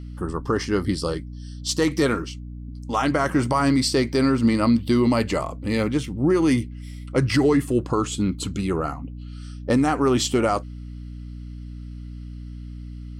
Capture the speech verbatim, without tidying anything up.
linebackers are appreciative. He's like, steak dinners. Linebackers buying me steak dinners. I mean, I'm doing my job. You know, just really a joyful person to be around. And that really stood out.